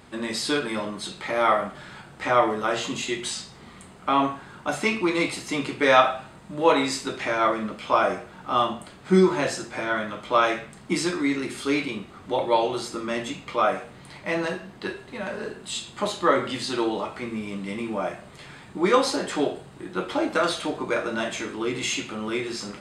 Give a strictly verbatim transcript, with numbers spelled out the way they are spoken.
and there's certainly elements of power and power relationships. Um, I think we need to think about what is the power in the play. Um, who has the power in the play? Is it really fleeting? What role does the magic play? And the, the, you know, the, Prospero gives it all up in the end anyway. We also talk, the play does talk about the nature of leadership and leaders and